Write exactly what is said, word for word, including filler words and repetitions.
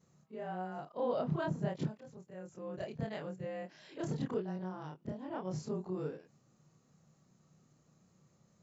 ya oh uh, who else was there Chunters was there also the internet was there it was such a good line up the line up was so good